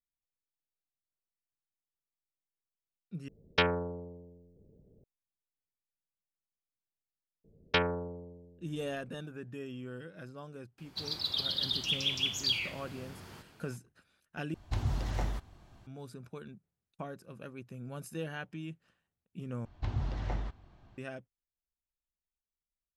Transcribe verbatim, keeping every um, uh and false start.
Yeah. Yeah, at the end of the day, you're as long as people are entertained, which is the audience, because at least the most important part of everything. Once they're happy, you know, they have